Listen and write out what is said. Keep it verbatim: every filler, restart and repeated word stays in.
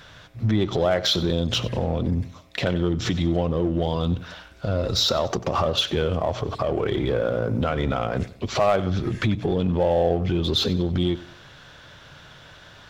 vehicle accident on County Road fifty-one oh one uh, south of Pawhuska off of Highway uh, ninety-nine. Five people involved. It was a single vehicle